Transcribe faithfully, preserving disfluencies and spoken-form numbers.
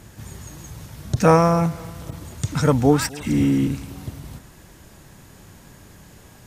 Та Грабовський